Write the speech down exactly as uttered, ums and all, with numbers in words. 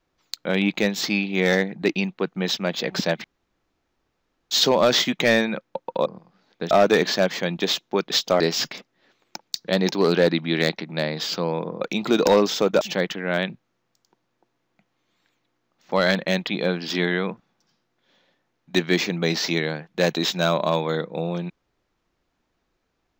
Uh, you can see here the input mismatch exception. So as you can, uh, the other exception, just put start disk and it will already be recognized. So include also the try to run for an entry of zero, division by zero. That is now our own